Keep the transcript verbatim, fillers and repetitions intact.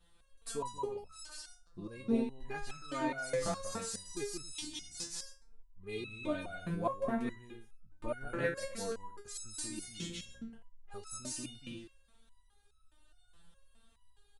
to a box labeled pasteurized processed with cheese, made by Cooperative Butter Export Association, Helsinki.